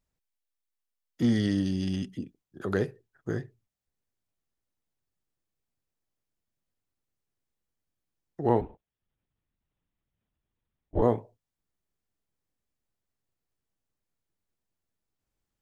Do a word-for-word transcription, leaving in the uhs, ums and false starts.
Y, y- ok, ok. Wow, wow.